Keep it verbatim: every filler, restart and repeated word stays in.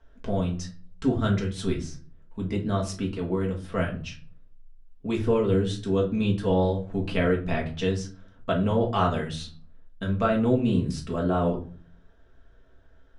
point two hundred Swiss who did not speak a word of French, with orders to admit all who carried packages, but no others, and by no means to allow